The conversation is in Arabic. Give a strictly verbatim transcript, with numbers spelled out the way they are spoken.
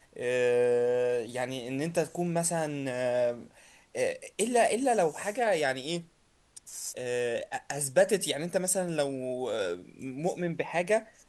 آه، يعني ان انت تكون مثلا آه، آه، الا الا لو حاجه يعني ايه، آه، اثبتت، يعني انت مثلا لو آه، مؤمن بحاجه